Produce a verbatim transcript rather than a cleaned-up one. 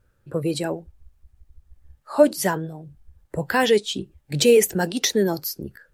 Powiedział: chodź za mną, pokażę ci, gdzie jest magiczny nocnik.